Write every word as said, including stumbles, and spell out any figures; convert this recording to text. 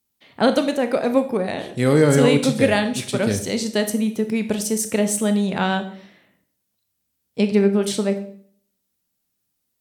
Ale to mi to jako evokuje. Jo, jo, jo, celý určitě, jako grunge určitě. Prostě, že to je celý takový prostě zkreslený a jak kdyby byl člověk